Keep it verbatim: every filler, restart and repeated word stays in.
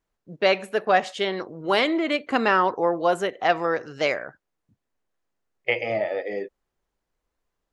begs the question, when did it come out, or was it ever there? It, it,